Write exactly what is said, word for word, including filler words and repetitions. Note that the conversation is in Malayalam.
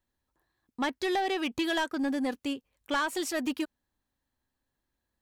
മറ്റുള്ളവരെ വിഡ്ഢികളാക്കുന്നത് നിർത്തി ക്ലാസ്സിൽ ശ്രദ്ധിക്കൂ.